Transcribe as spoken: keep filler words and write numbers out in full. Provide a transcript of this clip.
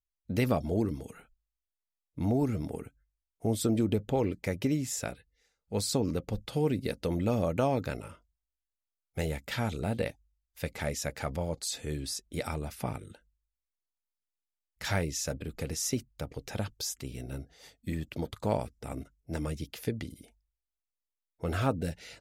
Det var mormor. Mormor, hon som gjorde polkagrisar och sålde på torget om lördagarna. Men jag kallade för Kajsa Kavats hus i alla fall. Kajsa brukade sitta på trappstenen ut mot gatan när man gick förbi. Hon hade